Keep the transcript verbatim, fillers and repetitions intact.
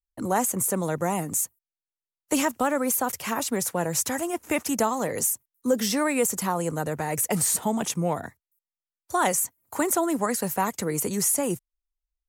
and less in similar brands. They have buttery soft cashmere sweaters starting at fifty dollars, luxurious Italian leather bags, and so much more. Plus, Quince only works with factories that use safe,